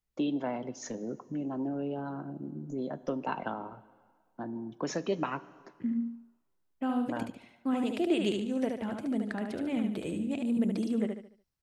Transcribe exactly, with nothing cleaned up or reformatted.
tin về lịch sử cũng như là nơi ờ, gì đã tồn tại ở ờ, Quân Sơn Kiết Bạc. Ừ. Rồi vậy thì Vâng. ngoài những cái địa điểm du lịch đó thì mình có chỗ nào để ví dụ như mình đi du lịch